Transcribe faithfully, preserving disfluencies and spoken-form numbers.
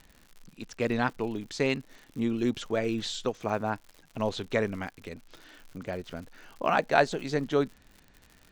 It's getting Apple loops in, new loops, waves, stuff like that, and also getting them out again from GarageBand. Alright guys, hope you enjoyed